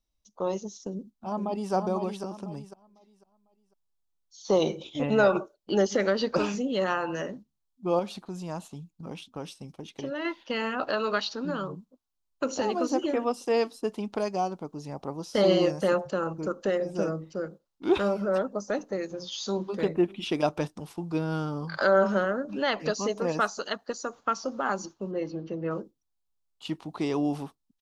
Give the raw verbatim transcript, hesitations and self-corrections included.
coisas assim. A Maria Isabel eu gosto dela também. Sei. É, Não, nesse negócio de cozinhar, né? gosto de cozinhar, sim. Gosto, gosto sim, pode Que crer. legal. Eu não gosto, não. Uhum. Eu não sei É, nem mas é porque cozinhar. você, você tem empregado pra cozinhar pra você, Tenho, né? Você tenho tanto, tenho precisa. tanto. Aham, com certeza, Nunca super. teve que chegar perto de um fogão. Aham, Não né? Porque eu sempre acontece. faço, é porque eu só faço o básico mesmo, entendeu? Tipo o que? Ovo.